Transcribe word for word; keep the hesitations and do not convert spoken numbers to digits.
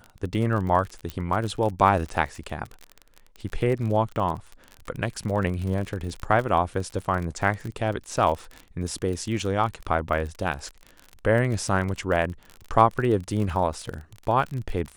The dean remarked that he might as well buy the taxicab. He paid and walked off, but next morning he entered his private office to find the taxicab itself in the space usually occupied by his desk, bearing a sign which read, "Property of Dean Hollister, bought and paid